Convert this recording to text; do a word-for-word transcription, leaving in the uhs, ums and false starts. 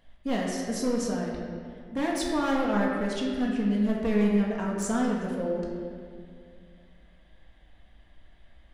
Yes, a suicide. That's why our Christian countrymen have buried him outside of the fold.